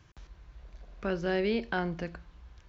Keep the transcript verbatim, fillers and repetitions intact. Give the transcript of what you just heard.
позови антек